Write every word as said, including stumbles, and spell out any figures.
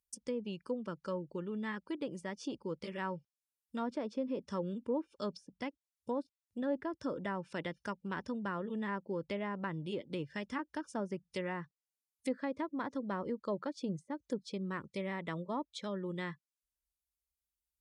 T vì cung và cầu của Luna quyết định giá trị của Terra. Nó chạy trên hệ thống Proof of Stake Post, nơi các thợ đào phải đặt cọc mã thông báo Luna của Terra bản địa để khai thác các giao dịch Terra. Việc khai thác mã thông báo yêu cầu các trình xác thực trên mạng Terra đóng góp cho Luna.